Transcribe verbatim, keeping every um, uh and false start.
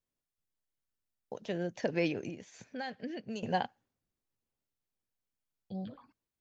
我觉得特别有意思。那你呢？嗯